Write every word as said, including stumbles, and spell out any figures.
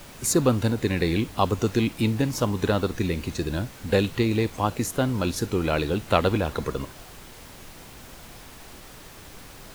മത്സ്യബന്ധനത്തിനിടയിൽ അബദ്ധത്തിൽ ഇന്ത്യൻ സമുദ്രാതിർത്തി ലംഘിച്ചതിന് ഡെൽറ്റയിലെ പാകിസ്ഥാൻ മത്സ്യത്തൊഴിലാളികൾ തടവിലാക്കപ്പെടുന്നു.